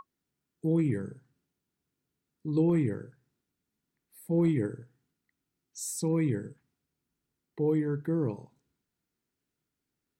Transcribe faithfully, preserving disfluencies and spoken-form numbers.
Oyer, lawyer, foyer, Sawyer, boy or girl.